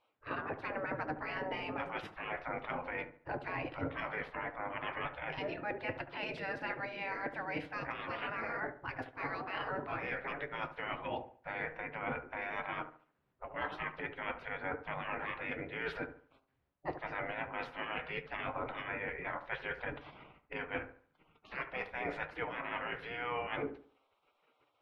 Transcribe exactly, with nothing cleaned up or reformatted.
Um, I'm trying to remember the brand name. It was Franklin Covey. Okay. From Covey Franklin, whatever it is. And you would get the pages every year to refill the planner, like a spiral bound. Well, you had to go through a whole, they, they do it, they had a, a workshop you'd go to to, to learn how to even use it. Because, I mean, it was very detailed on how you, you know, because you could, you could copy things that you want to review and